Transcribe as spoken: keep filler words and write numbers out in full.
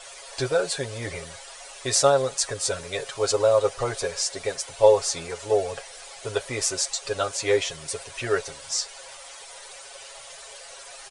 To those who knew him, his silence concerning it was a louder protest against the policy of Laud than the fiercest denunciations of the Puritans.